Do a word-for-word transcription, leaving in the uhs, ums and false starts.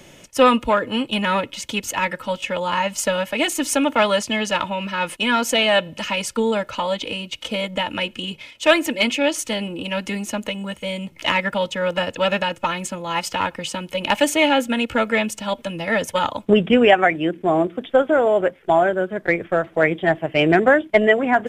so important. You know, it just keeps agriculture alive. So if I guess if some of our listeners at home have, you know, say a high school or college age kid that might be showing some interest in, you know, doing something within agriculture, or that whether that's buying some livestock or something, F S A has many programs to help them there as well. We do. We have our youth loans, which those are a little bit smaller. Those are great for our four H and F F A members. And then we have the